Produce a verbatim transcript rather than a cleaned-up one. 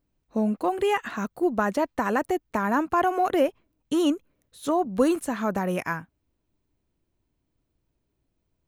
ᱦᱚᱝᱠᱚᱝ ᱨᱮᱭᱟᱜ ᱦᱟᱹᱠᱩ ᱵᱟᱡᱟᱨ ᱛᱟᱞᱟᱛᱮ ᱛᱟᱲᱟᱢ ᱯᱟᱨᱚᱢᱚᱜ ᱨᱮ ᱤᱧ ᱥᱚ ᱵᱟᱹᱧ ᱥᱟᱦᱟᱣ ᱫᱟᱲᱮᱭᱟᱜᱼᱟ ᱾